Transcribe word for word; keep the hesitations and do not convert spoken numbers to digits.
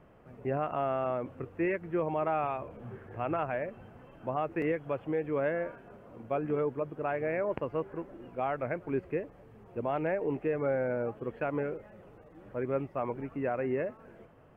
यहाँ प्रत्येक जो हमारा थाना है वहाँ से एक बस में जो है बल जो है उपलब्ध कराए गए हैं और सशस्त्र गार्ड हैं, पुलिस के जवान हैं, उनके सुरक्षा में परिवहन सामग्री की जा रही है।